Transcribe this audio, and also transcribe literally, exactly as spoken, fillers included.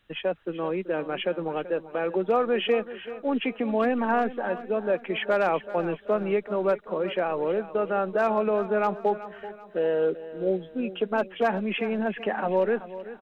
نشست نهایی در مشهد مقدس برگزار بشه. اون چی که مهم هست، عزیزان در کشور افغانستان یک نوبت کاهش عوارض دادن. در حال حاضر هم خب موضوعی که مطرح میشه این هست که عوارض